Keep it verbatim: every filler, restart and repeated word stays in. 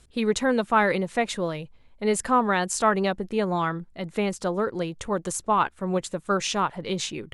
He returned the fire ineffectually, and his comrades, starting up at the alarm, advanced alertly toward the spot from which the first shot had issued.